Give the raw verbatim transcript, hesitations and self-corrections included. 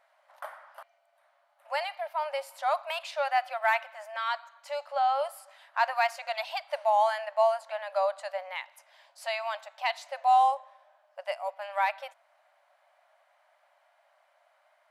When you perform this stroke, make sure that your racket is not too close, otherwise you're going to hit the ball and the ball is going to go to the net. So you want to catch the ball with the open racket.